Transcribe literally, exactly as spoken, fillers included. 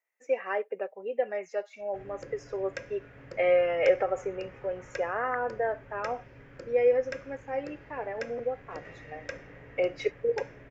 esse hype da corrida, mas já tinham algumas pessoas que é, eu tava sendo influenciada e tal. E aí eu resolvi começar e, cara, é um mundo à parte, né? É tipo,